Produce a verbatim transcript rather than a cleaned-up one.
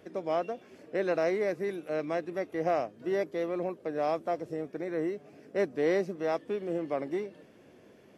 ਇਸ ਤੋਂ ਬਾਅਦ ਇਹ ਲੜਾਈ ਅਸੀਂ ਮੈਂ ਜਿਵੇਂ ਕਿਹਾ ਵੀ ਇਹ ਕੇਵਲ ਹੁਣ ਪੰਜਾਬ ਤੱਕ ਸੀਮਿਤ ਨਹੀਂ ਰਹੀ, ਇਹ ਦੇਸ਼ ਵਿਆਪੀ ਮੁਹਿੰਮ ਬਣ ਗਈ।